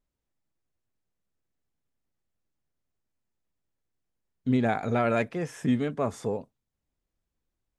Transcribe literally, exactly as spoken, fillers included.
Mira, la verdad que sí me pasó.